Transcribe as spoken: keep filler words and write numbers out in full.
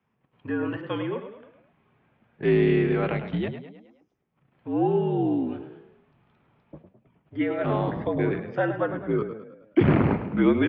¿De dónde es tu amigo? Eh, ¿de Barranquilla? Uh. Llévalo, por No, de, favor, de, sálvalo. de, ¿de dónde?